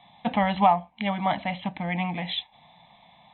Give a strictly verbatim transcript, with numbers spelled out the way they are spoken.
Supper as well. Yeah, we might say supper in English.